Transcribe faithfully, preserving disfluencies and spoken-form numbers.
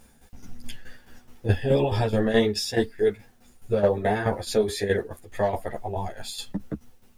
The hill has remained sacred though now associated with the prophet Elias.